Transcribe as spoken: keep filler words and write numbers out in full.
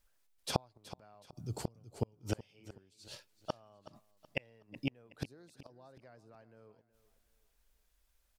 talking about the quote unquote the haters, um, and you know, because there's a lot of guys that I know